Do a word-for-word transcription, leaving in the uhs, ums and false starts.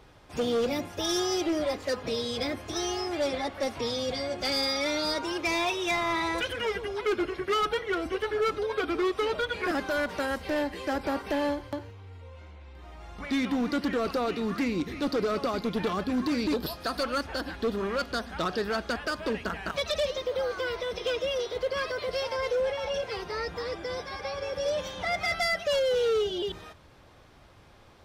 Tira tiru rata tira tiru rata tiru tadi daya. Ta ta ta ta ta ta ta. Di du ta ta ta ta du di ta ta ta ta ta ta du di. Oops ta ta rata ta ta rata ta ta rata ta ta ta ta.